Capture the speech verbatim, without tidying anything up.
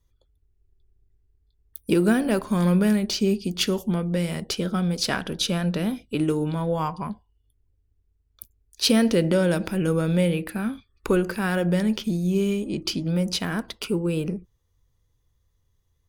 Uganda kono bene tye ki cuk maber atika me cato cente i lobo ma woko. Cente dola pa lobo America pol kare bene kiye i tic me cat ki wil.